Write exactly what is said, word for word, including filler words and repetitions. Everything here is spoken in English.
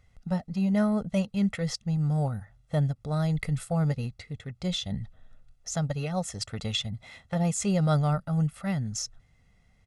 But do you know, they interest me more than the blind conformity to tradition, somebody else's tradition, that I see among our own friends.